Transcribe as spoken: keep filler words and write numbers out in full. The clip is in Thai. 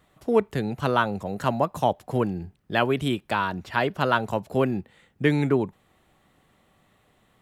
พูดถึงพลังของคำว่าขอบคุณและวิธีการใช้พลังขอบคุณดึงดูด